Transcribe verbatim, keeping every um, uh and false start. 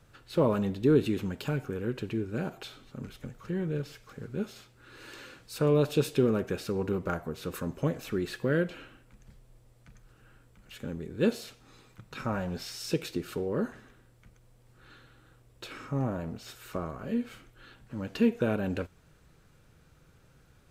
So all I need to do is use my calculator to do that. So I'm just going to clear this, clear this. So let's just do it like this. So we'll do it backwards. So from zero point three squared, which is going to be this, times sixty-four times five. I'm going to take that and divide.